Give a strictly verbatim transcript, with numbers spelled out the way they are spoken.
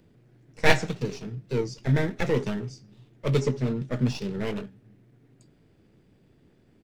Classification is, among other things, a discipline of machine learning.